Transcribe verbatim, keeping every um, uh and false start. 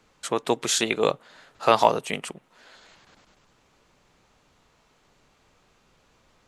说都不是一个很好的君主。